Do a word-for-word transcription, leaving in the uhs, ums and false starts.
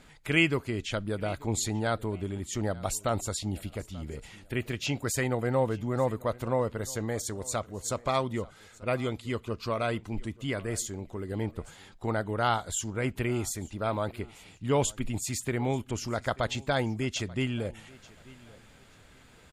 Credo che ci abbia da consegnato delle lezioni abbastanza significative. tre tre cinque sei nove nove due nove quattro nove per sms, whatsapp, whatsapp audio, radio anch'io chiocciola rai punto it. Adesso in un collegamento con Agorà su Rai tre sentivamo anche gli ospiti insistere molto sulla capacità invece del